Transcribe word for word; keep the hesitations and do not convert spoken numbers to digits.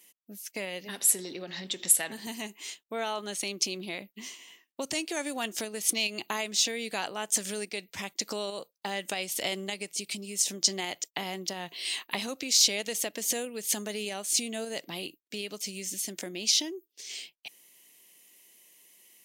That's good. Absolutely, one hundred percent. We're all on the same team here. Well, thank you everyone for listening. I'm sure you got lots of really good practical advice and nuggets you can use from Jeanette. And uh, I hope you share this episode with somebody else you know that might be able to use this information.